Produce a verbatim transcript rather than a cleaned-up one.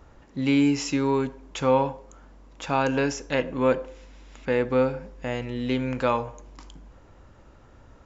Lee Siew Choh Charles Edward Faber and Lin Gao